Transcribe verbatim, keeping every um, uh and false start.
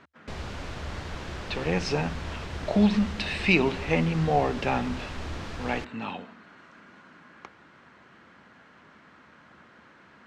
Teresa couldn't feel any more dumb right now.